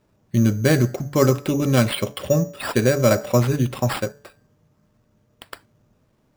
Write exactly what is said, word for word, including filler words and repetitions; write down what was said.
Une belle coupole octogonale sur trompe s'élève à la croisée du transept.